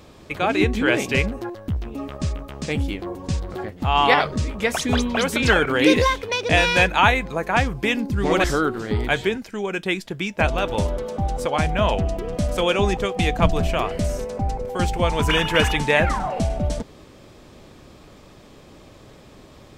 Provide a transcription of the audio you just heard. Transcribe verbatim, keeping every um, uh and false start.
It got interesting. Doing? Thank you. Okay. Um, yeah. Guess who? There was a nerd raid, and then I like I've been through what, what it, rage. I've been through what it takes to beat that level, so I know. So it only took me a couple of shots. First one was an interesting death.